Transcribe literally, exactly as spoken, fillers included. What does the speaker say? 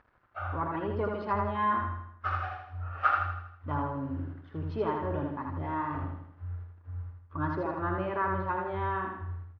warna hijau misalnya daun suci atau daun pandan. Mengasuh warna merah misalnya